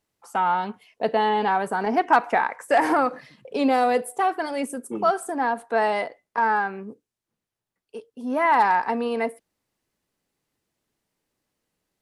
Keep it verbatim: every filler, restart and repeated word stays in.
song, but then I was on a hip hop track. So, you know, it's tough, and at least it's close mm. enough. But um, yeah, I mean, I